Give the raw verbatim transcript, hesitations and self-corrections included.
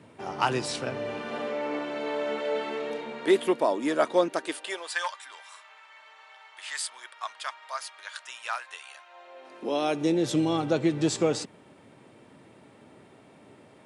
Alice Fem. Pietru Pawl jirrakkonta kif kienu se joqtluh biex ismu jibqa' mċappas bil-ħtija għal dejjem. Wa għadni nisma' dak id-diskors